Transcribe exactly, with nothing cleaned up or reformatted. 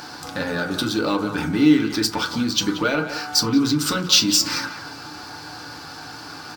É, A Virtude ao Véu Vermelho, Três Porquinhos de Ibiquera, são livros infantis.